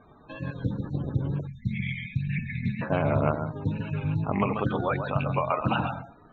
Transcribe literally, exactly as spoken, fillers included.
Uh, I'm gonna put the lights on the bottom.